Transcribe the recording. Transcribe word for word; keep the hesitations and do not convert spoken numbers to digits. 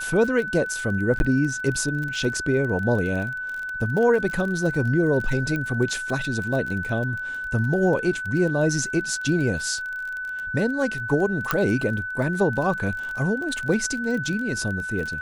further it gets from Euripides, Ibsen, Shakespeare, or Molière, the more it becomes like a mural painting from which flashes of lightning come, the more it realizes its genius. Men like Gordon Craig and Granville Barker are almost wasting their genius on the theatre.